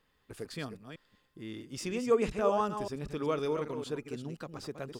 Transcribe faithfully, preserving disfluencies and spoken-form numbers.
perfección, ¿no? Y, y si bien yo había estado antes en este lugar, debo reconocer que nunca pasé tanto